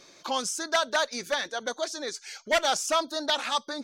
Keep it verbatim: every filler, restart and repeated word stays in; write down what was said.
consider that event. And the question is, what are something that happened